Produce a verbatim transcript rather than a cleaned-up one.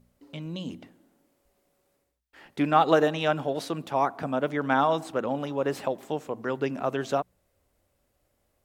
in need. Do not let any unwholesome talk come out of your mouths, but only what is helpful for building others up.